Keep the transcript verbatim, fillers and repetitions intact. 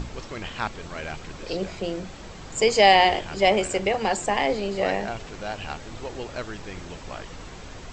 What's going to happen right after this? Enfim. Você já, já recebeu massagem? Já? Right after that happens, what will everything look like?